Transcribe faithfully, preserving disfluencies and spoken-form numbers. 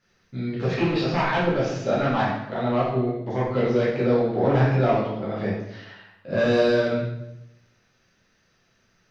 مم، التفكير مش اسرع حل، بس انا معاك، انا معاك وبفكر زيك كده وبقولها كده على طول، انا فاهم. أم،